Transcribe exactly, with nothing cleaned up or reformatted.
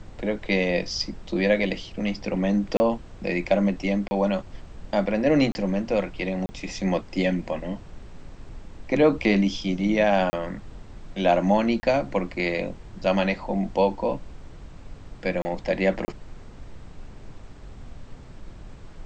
Creo que si tuviera que elegir un instrumento, dedicarme tiempo, bueno, aprender un instrumento requiere muchísimo tiempo, ¿no? Creo que elegiría la armónica porque ya manejo un poco, pero me gustaría